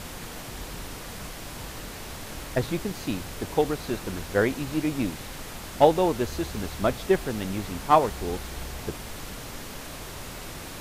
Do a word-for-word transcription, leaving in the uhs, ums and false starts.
As you can see, the Cobra system is very easy to use. Although this system is much different than using power tools, the